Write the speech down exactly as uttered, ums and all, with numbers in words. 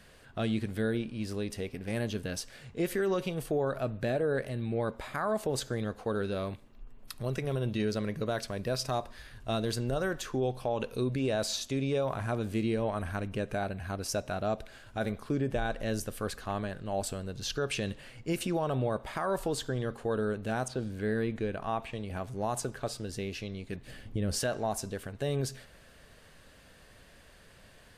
Uh, you can very easily take advantage of this. If you're looking for a better and more powerful screen recorder though, one thing I'm going to do is I'm going to go back to my desktop. Uh, there's another tool called O B S Studio. I have a video on how to get that and how to set that up. I've included that as the first comment and also in the description. If you want a more powerful screen recorder, that's a very good option. You have lots of customization. You could, you know, set lots of different things.